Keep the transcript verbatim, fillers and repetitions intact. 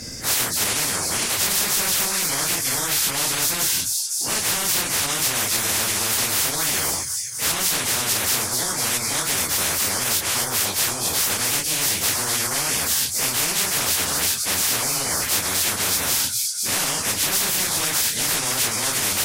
successfully market your small business? Let Constant Contact do the heavy lifting for you. Constant Contact's award-winning marketing platform has powerful tools that make it easy to grow your audience, engage your customers, and sell more to boost your business. Now, in just a few clicks, you can launch a marketing